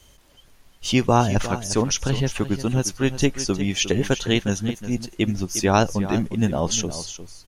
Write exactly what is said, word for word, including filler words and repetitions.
Hier war er Fraktionssprecher für Gesundheitspolitik sowie stellvertretendes Mitglied im Sozial- und im Innenausschuss.